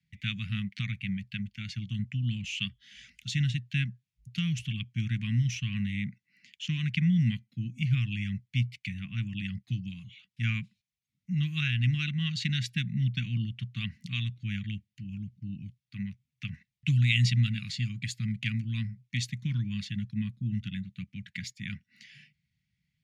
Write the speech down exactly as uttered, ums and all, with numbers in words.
pitää vähän tarkemmin, että mitä sieltä on tulossa. Mutta siinä sitten taustalla pyörivä musa, niin se on ainakin mun makuun ihan liian pitkä ja aivan liian kovalla. Ja no äänimaailma siinä sitten muuten ollut tota alkua ja loppua lukuun ottamatta. Tuo oli ensimmäinen asia oikeastaan, mikä mulla pisti korvaan siinä, kun mä kuuntelin tota podcastia.